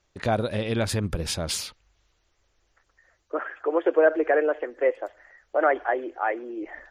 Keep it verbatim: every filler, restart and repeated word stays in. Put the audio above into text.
en las empresas? ¿Cómo se puede aplicar en las empresas? Bueno, hay, hay, hay